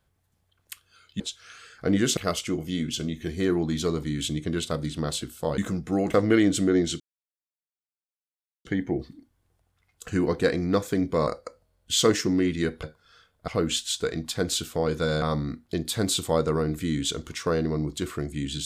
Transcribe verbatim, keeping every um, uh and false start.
And you just cast your views, and you can hear all these other views, and you can just have these massive fights. You can broad have millions and millions of people who are getting nothing but social media posts that intensify their um, intensify their own views and portray anyone with differing views as